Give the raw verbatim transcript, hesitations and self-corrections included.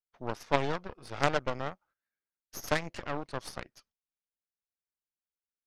was fired, the Alabama sank out of sight.